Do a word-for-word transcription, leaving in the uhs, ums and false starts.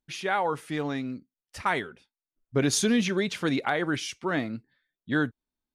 shower feeling tired. But as soon as you reach for the Irish Spring, you're